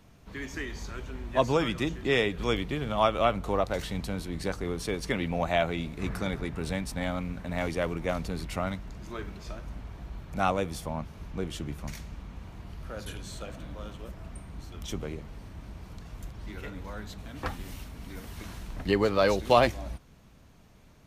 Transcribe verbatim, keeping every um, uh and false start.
Did he see his surgeon yesterday? I believe he did. Yeah, I believe he did. And I, I haven't caught up actually in terms of exactly what it said. It's going to be more how he, he clinically presents now and, and how he's able to go in terms of training. Is Lever the same? No, nah, Lever's fine. Lever should be fine. Crouch is safe to play as well? Should be, yeah. You got any worries, Ken? You, you got a big... Yeah, whether they all play.